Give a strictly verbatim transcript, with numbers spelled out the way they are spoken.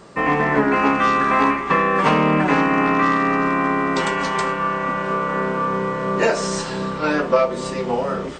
Yes, I am Bobby Seymour of